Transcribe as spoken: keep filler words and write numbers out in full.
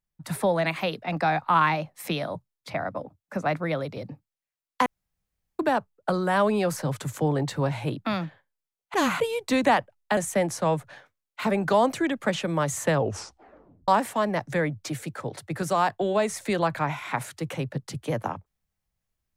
to fall in a heap and go, I feel terrible, because I really did. And about allowing yourself to fall into a heap. Mm. How do you do that in a sense of having gone through depression myself? I find that very difficult because I always feel like I have to keep it together.